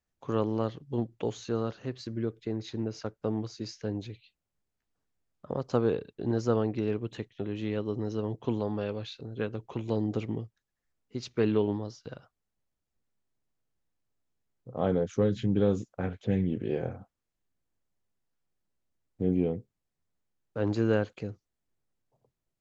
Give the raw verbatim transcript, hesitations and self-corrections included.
Kurallar, bu dosyalar hepsi blockchain içinde saklanması istenecek. Ama tabii ne zaman gelir bu teknoloji ya da ne zaman kullanmaya başlanır ya da kullanılır mı? Hiç belli olmaz ya. Aynen, şu an için biraz erken gibi ya. Ne diyorsun? Bence de erken.